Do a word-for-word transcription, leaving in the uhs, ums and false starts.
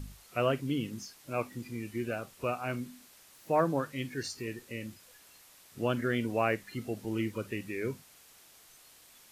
I like memes, and I'll continue to do that, but I'm far more interested in wondering why people believe what they do.